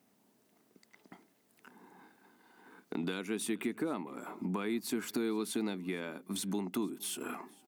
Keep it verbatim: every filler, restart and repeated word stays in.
Даже Сёкикама боится, что его сыновья взбунтуются.